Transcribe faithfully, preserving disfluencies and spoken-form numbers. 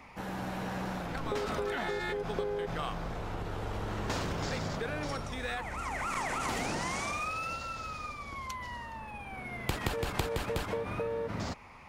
Come on, pull the pick up. Hey, did anyone see that?